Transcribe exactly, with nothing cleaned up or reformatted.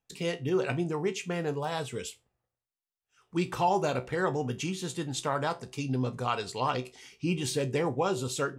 can't do it. I mean, the rich man and Lazarus, we call that a parable, but Jesus didn't start out the kingdom of God is like. He just said there was a certain